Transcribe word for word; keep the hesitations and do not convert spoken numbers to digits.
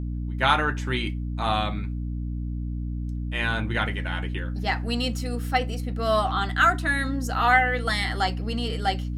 We gotta retreat. Um, and we gotta get out of here. Yeah, we need to fight these people on our terms, our land. Like, we need, like,